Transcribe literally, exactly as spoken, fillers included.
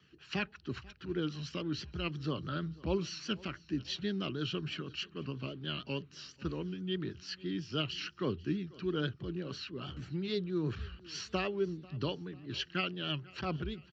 faktów, które zostały sprawdzone, Polsce faktycznie należą się odszkodowania od strony niemieckiej za szkody, które poniosła w mieniu stałym, domy, mieszkania, fabryki.